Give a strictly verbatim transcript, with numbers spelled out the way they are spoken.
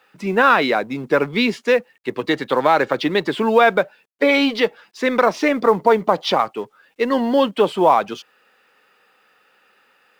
centinaia di interviste che potete trovare facilmente sul web, Page sembra sempre un po' impacciato e non molto a suo agio.